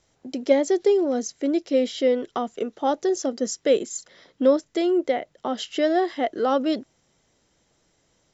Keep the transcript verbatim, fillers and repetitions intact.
The gazetting was vindication of importance of the space, noting that Australia had lobbied